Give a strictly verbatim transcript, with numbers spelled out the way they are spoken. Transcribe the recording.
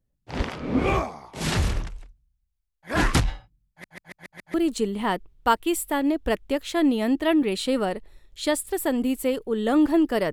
राजौरी जिल्ह्यात पाकिस्तानने प्रत्यक्ष नियंत्रण रेषेवर शस्त्रसंधीचे उल्लंघन करत